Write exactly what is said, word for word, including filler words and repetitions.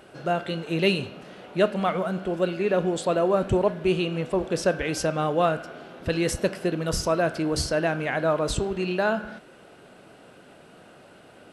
باق إليه يطمع أن تظلله صلوات ربه من فوق سبع سماوات، فليستكثر من الصلاة والسلام على رسول الله.